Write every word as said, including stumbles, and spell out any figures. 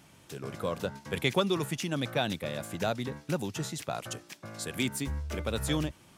Se lo ricorda? Perché quando l'officina meccanica è affidabile, la voce si sparge. Servizi, preparazione,